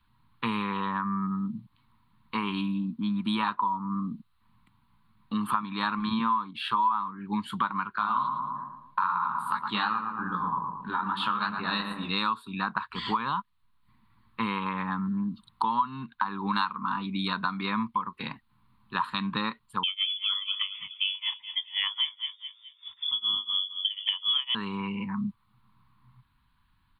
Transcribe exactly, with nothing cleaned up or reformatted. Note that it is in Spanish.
Eh, e iría con un familiar mío y yo a algún supermercado a saquear lo, la mayor cantidad de fideos y latas que pueda. Eh, con algún arma iría también, porque la gente se de